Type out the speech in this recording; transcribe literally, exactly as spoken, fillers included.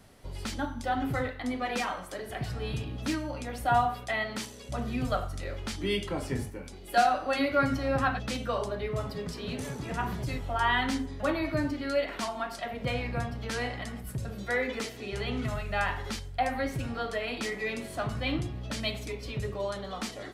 not done for anybody else, that it's actually you, yourself, and what you love to do. Be consistent. So when you're going to have a big goal that you want to achieve, you have to plan when you're going to do it, how much every day you're going to do it, and it's a very good feeling knowing that every single day you're doing something that makes you achieve the goal in the long term.